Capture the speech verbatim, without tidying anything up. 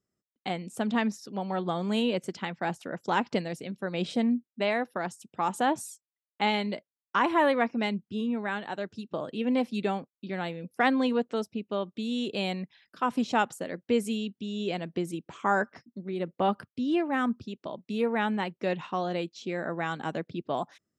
And sometimes when we're lonely, it's a time for us to reflect, and there's information there for us to process. And I highly recommend being around other people, even if you don't, you're not even friendly with those people. Be in coffee shops that are busy, be in a busy park, read a book, be around people, be around that good holiday cheer around other people.